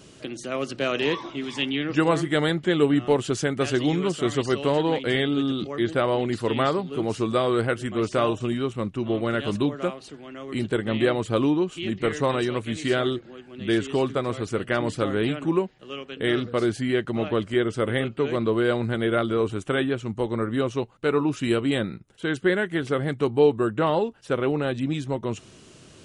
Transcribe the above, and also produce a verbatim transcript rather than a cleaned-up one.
That was about it. He was in uniform. Yo básicamente lo vi por sesenta segundos, eso fue todo. Él estaba uniformado como soldado del ejército de Estados Unidos, mantuvo buena conducta, intercambiamos saludos, mi persona y un oficial de escolta nos acercamos al vehículo. Él parecía como cualquier sargento cuando ve a un general de dos estrellas, un poco nervioso, pero lucía bien. Se espera que el sargento Bo Bergdahl se reúna allí mismo con su